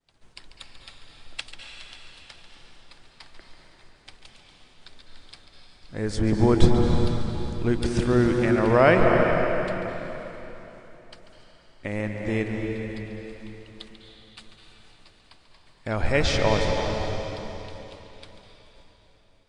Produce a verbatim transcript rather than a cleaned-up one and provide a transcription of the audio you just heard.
As we would loop through an array and then our hash item.